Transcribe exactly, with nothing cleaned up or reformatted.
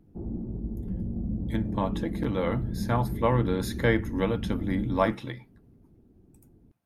In particular, South Florida escaped relatively lightly.